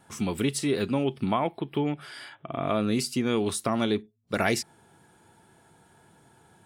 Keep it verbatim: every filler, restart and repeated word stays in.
в Маврици, едно от малкото а, наистина останали райски